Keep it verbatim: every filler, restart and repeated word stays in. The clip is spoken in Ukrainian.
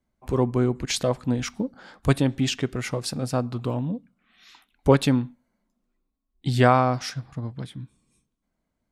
поробив, почитав книжку, потім пішки прийшовся назад додому, потім я... Що я поробив потім?